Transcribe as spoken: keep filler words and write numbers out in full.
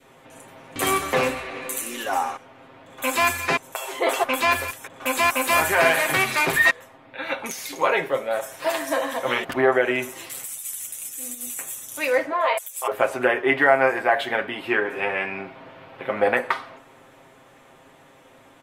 Gila. Okay. I'm sweating from that. I mean, we are ready. Wait, where's mine? On the festive day. Adriana is actually going to be here in like a minute.